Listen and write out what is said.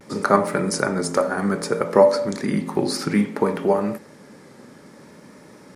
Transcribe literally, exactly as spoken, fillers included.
circumference and its diameter approximately equals three point one